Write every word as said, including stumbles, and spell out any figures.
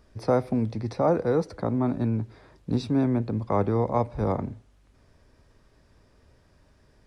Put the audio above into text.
Wenn Zeitfunk digital ist, kann man ihn nicht mehr mit dem Radio abhören.